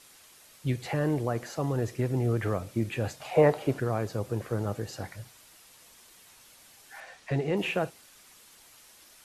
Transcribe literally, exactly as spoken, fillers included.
you tend, like someone has given you a drug. You just can't keep your eyes open for another second. And in shut